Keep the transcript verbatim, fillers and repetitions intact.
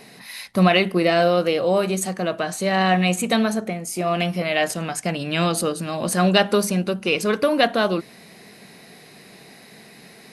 tomar el cuidado de, oye, sácalo a pasear, necesitan más atención, en general son más cariñosos, ¿no? O sea, un gato siento que, sobre todo un gato adulto,